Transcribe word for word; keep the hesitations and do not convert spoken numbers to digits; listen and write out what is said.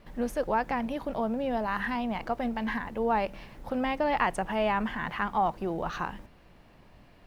รู้สึกว่าการที่คุณโอ๊ตไม่มีเวลาให้เนี่ยก็เป็นปัญหาด้วยคุณแม่ก็เลยอาจจะพยายามหาทางออกอยู่อะค่ะ